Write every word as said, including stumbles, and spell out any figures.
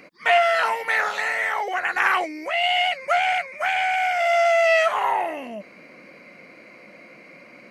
Meow, meow, meow, and now win, win, win.